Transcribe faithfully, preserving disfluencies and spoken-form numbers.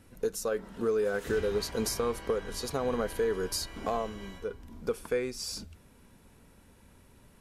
It's like really accurate and stuff, but it's just not one of my favorites. Um, the the face.